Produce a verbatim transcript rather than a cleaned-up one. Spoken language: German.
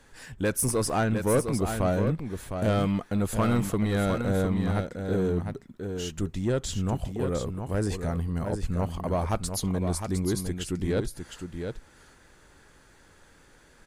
letztens aus allen letztens Wolken aus gefallen. Allen Wolken gefallen. Ähm, eine Freundin ähm, von mir, Freundin von mir ähm, hat, äh, hat äh, studiert, studiert noch oder noch, weiß ich gar nicht mehr, ob noch, aber hat noch, zumindest aber hat Linguistik, zumindest studiert. Linguistik studiert.